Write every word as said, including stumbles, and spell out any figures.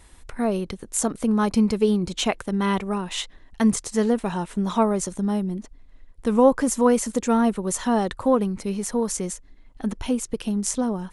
prayed that something might intervene to check the mad rush and to deliver her from the horrors of the moment. The raucous voice of the driver was heard calling to his horses, and the pace became slower.